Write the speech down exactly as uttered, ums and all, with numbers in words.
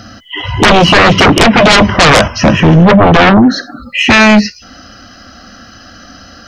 It is used in everyday products such as rubber balls, shoes,